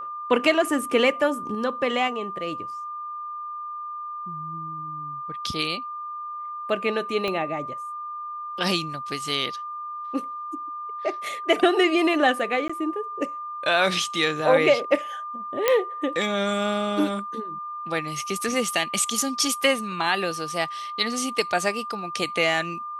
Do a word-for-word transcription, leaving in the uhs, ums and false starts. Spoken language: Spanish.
¿Por qué los esqueletos no pelean entre ellos? Mm, ¿Por qué? Porque no tienen agallas. Ay, no puede ser. ¿De dónde vienen las agallas, entonces? Ay, Dios, a ver. Ok. Ah, bueno, es que estos están, es que son chistes malos, o sea, yo no sé si te pasa que como que te dan